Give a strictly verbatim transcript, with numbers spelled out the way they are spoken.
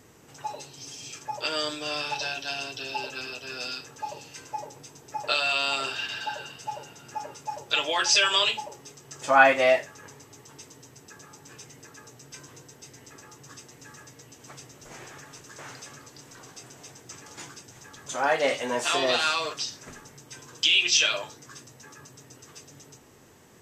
Um, uh, da, da, da, da, da. Uh, an award ceremony? Tried it. Tried it, and I said... How about game show?